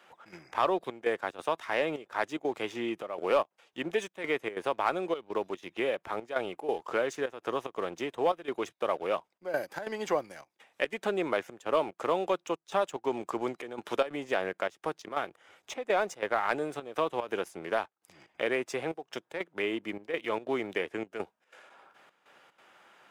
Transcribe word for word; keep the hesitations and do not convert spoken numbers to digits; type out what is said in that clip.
바로 군대에 가셔서 다행히 가지고 계시더라고요. 임대주택에 대해서 많은 걸 물어보시기에 방장이고 그 알실에서 들어서 그런지 도와드리고 싶더라고요. 네, 타이밍이 좋았네요. 에디터님 말씀처럼 그런 것조차 조금 그분께는 부담이지 않을까 싶었지만 최대한 제가 아는 선에서 도와드렸습니다. 엘에이치 행복주택, 매입임대, 영구임대 등등.